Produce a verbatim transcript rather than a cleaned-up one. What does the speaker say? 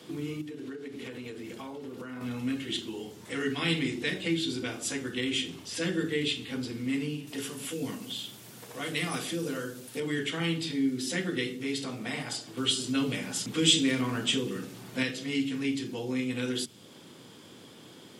we did the ribbon cutting at the Oliver Brown Elementary School. It reminded me that case was about segregation. Segregation comes in many different forms. Right now, I feel that, our, that we are trying to segregate based on mask versus no mask, pushing that on our children. That, to me, can lead to bullying and others.